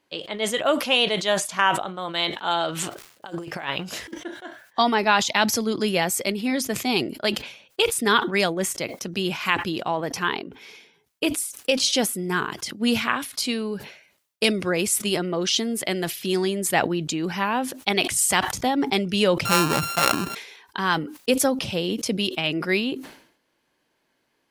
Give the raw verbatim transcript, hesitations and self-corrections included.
And is it okay to just have a moment of ugly crying? Oh my gosh, absolutely yes. And here's the thing, like, it's not realistic to be happy all the time. It's it's just not. We have to embrace the emotions and the feelings that we do have and accept them and be okay with them. Um, it's okay to be angry.